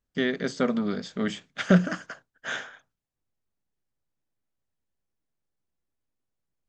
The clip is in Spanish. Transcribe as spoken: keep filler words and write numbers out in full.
Que estornudes. Uy.